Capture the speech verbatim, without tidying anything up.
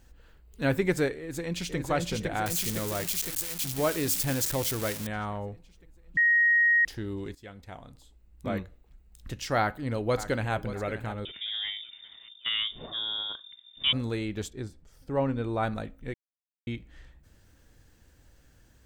And I think it's a it's an interesting it's question interesting, to ask. You know, like, what is tennis culture right now to its young talents? Like, mm. to track, you know, what's going to happen to Raducanu. Suddenly, just is thrown into the limelight.